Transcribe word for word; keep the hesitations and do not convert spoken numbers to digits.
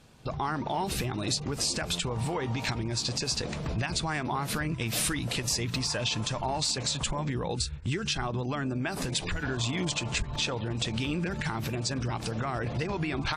To arm all families with steps to avoid becoming a statistic. That's why I'm offering a free kid safety session to all six to twelve-year-olds. Your child will learn the methods predators use to trick children to gain their confidence and drop their guard. They will be empowered